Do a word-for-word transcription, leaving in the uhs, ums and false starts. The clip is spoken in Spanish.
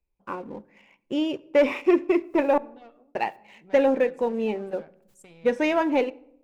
amo. Y te, te lo, No, te me lo gusta ese recomiendo. postre. Sí, Yo soy evangélica,